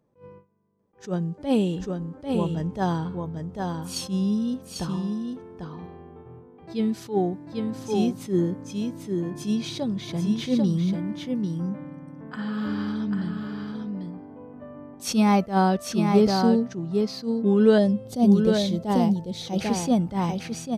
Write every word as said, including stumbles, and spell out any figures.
准备准备我们的我们的祈祷祈祷，因父因父及子及子及圣神之名神之名，阿们阿们。亲爱的亲爱的主耶稣，无论在你的时代还是现代还是现